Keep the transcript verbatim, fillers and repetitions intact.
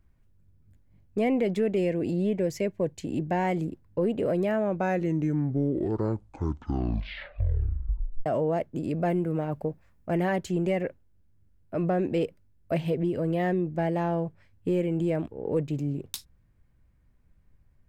Nyande jodeeru e yiido sey potti e baali o yiɗi o nyama baali ndin bo o rakkata o waɗɗi e ɓandu maako o naati nder bamɓe o heɓi o nyami balawo yeri ndiyam o dilli.